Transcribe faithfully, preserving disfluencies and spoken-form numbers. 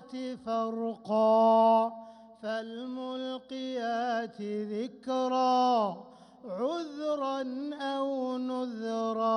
فرقا فالملقيات ذكرا عذرا أو نذرا